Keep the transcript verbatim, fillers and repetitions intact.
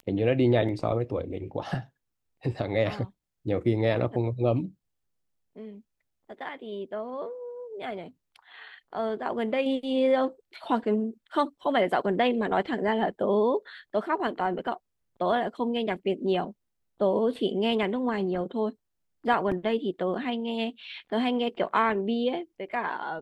hình như nó đi nhanh so với tuổi mình quá. Nên là nghe Ờ. nhiều khi nghe nó thật, không ngấm. ừ. Thật ra thì tớ như này này, ờ, dạo gần đây hoặc không không phải là dạo gần đây mà nói thẳng ra là tớ tớ khác hoàn toàn với cậu. Tớ lại không nghe nhạc Việt nhiều, tớ chỉ nghe nhạc nước ngoài nhiều thôi. Dạo gần đây thì tớ hay nghe tớ hay nghe kiểu R and B ấy, với cả